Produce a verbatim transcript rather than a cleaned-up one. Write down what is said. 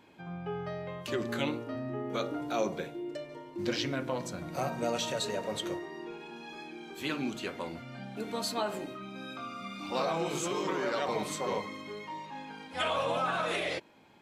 Kilkun v Elbe. Držíme palce. A velešťase Japonsko. Vilmut Japon. Nous pensons à vous. Hlavu vzhůru Japonsko.